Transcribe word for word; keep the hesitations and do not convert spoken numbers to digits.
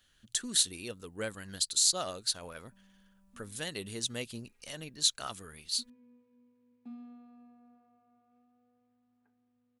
obtusity of the Reverend Mister Suggs, however, prevented his making any discoveries.